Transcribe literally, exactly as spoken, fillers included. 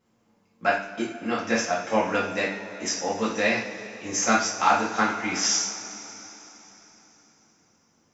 But it's not just a problem that is over there in some other countries.